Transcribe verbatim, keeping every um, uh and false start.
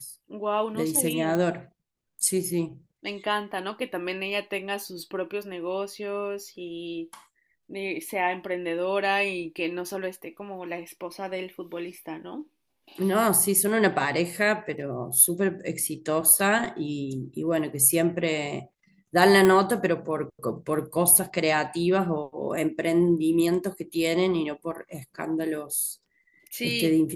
Wow, no de sabía. diseñador. Sí, sí. Me encanta, ¿no? Que también ella tenga sus propios negocios y eh, sea emprendedora y que no solo esté como la esposa del futbolista, ¿no? No, sí, son una pareja, pero súper exitosa y, y bueno, que siempre dan la nota, pero por, co- por cosas creativas o, o emprendimientos que tienen y no por escándalos este, de Sí,